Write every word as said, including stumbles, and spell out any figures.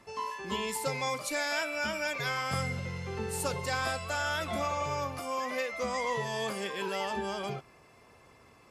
nhị sông màu trắng à sọt trà tan khô hệ cô hệ lòng